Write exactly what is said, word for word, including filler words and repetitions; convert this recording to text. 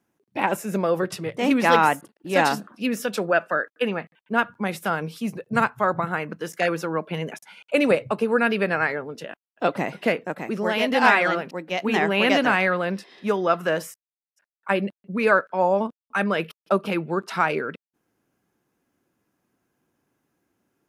passes him over to me. Thank he was God. Like, yeah. Such a, he was such a wet fart. Anyway, not my son. He's not far behind, but this guy was a real pain in the ass. Anyway, okay, we're not even in Ireland yet. Okay. Okay. Okay. We we're land in Ireland. Ireland. We're getting we there. We land in there. Ireland. You'll love this. I, we are all, I'm like, okay, we're tired.